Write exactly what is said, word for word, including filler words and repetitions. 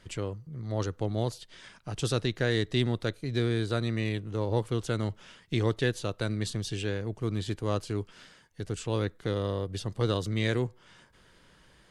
čo môže pomôcť. A čo sa týka jej týmu, tak ide za nimi do Hochfilzenu ich otec a ten, myslím si, že ukludní situáciu. Je to človek, by som povedal, z mieru.